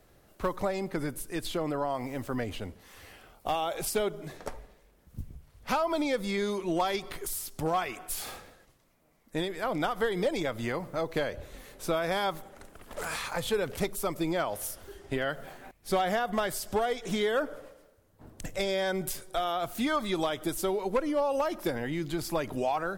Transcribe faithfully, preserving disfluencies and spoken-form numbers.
proclaim because it's it's shown the wrong information. Uh, so, how many of you like Sprite? Any, oh, not very many of you. Okay. So I have, I should have picked something else here. So I have my Sprite here, and uh, a few of you liked it. So what do you all like then? Are you just like water?